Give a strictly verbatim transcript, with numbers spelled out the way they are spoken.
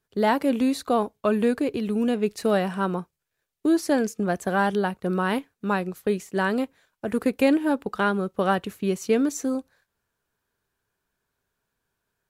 Lærke Lysgaard og Lykke Eluna Victoria Hammer. Udsendelsen var tilrettelagt af mig, Maiken Friis Lange, og du kan genhøre programmet på Radio fires hjemmeside